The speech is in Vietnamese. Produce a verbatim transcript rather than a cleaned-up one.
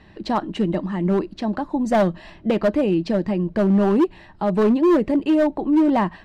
Chọn Chuyển động Hà Nội trong các khung giờ để có thể trở thành cầu nối với những người thân yêu cũng như là